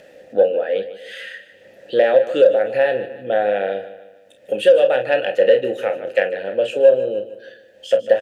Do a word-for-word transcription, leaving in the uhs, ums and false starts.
วงไว้แล้วเผื่อบางท่านมาผมเชื่อว่าบางท่านอาจจะได้ดูข่าวเหมือนกันนะครับว่าช่วงสัปดาห์